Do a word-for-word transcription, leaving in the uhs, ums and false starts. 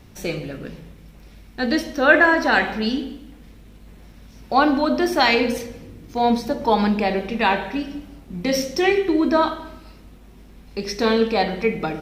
same level. Now this third arch artery on both the sides forms the common carotid artery distal to the external carotid bud.